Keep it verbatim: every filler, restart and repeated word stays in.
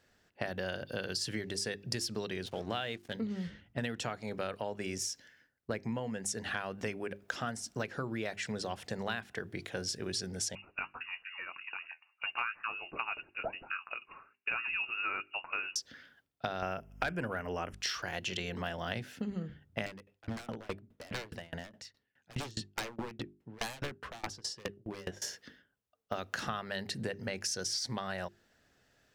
had a, a severe dis- disability his whole life, and mm-hmm. and they were talking about all these like moments and how they would const- like her reaction was often laughter because it was in the same. Uh, I've been around a lot of tragedy in my life, mm-hmm. and I'm not like better than it. I just I would rather process it with a comment that makes us smile.